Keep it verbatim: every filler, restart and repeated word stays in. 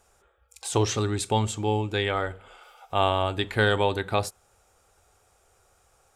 socially responsible. They are uh, they care about their customers.